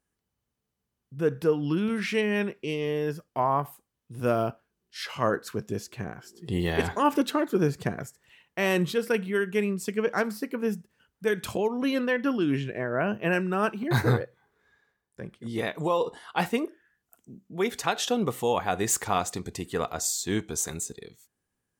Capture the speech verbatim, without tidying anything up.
the delusion is off the charts with this cast. Yeah. It's off the charts with this cast. And just like you're getting sick of it, I'm sick of this. They're totally in their delusion era, and I'm not here for it. Thank you. Yeah. Well, I think we've touched on before how this cast in particular are super sensitive.